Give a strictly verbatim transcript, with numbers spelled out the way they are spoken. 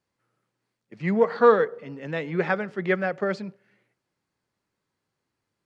If you were hurt and, and that you haven't forgiven that person,